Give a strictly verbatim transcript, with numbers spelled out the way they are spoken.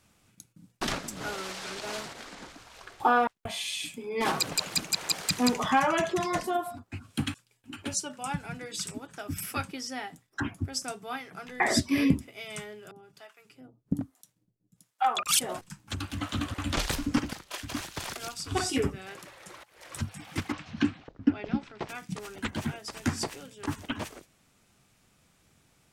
Uh, sh no. How do I kill myself? Press the button under. What the fuck is that? Press the button under escape and uh, type in kill. Oh, kill. I could also fuck see you. that. Well, I know for a fact you want to. I just got the skill jump.